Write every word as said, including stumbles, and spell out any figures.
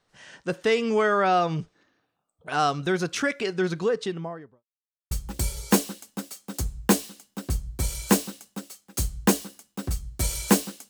the thing where um um there's a trick, there's a glitch in Mario Bros.